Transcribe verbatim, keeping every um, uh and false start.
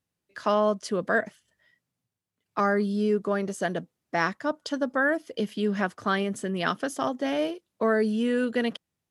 called to a birth. Are you going to send a backup to the birth if you have clients in the office all day? Or are you going to